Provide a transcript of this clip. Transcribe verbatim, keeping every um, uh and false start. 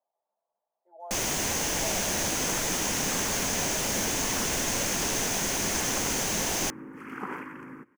He wanted